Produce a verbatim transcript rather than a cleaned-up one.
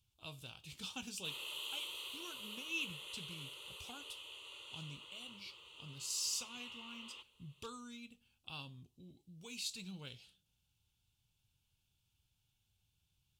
of that. God is like, I, you weren't made to be apart, on the edge, on the sidelines, buried, um, w- wasting away.